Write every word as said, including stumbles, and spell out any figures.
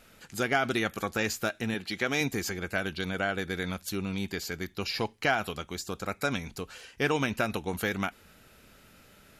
Zagabria protesta energicamente, il segretario generale delle Nazioni Unite si è detto scioccato da questo trattamento e Roma intanto conferma